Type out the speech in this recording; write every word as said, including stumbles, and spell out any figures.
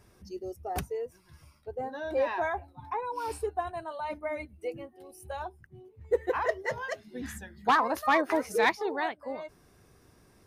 those classes. But then Learn paper, that. I don't want to sit down in a library digging through stuff. I love research. Wow, this fireplace is actually really cool.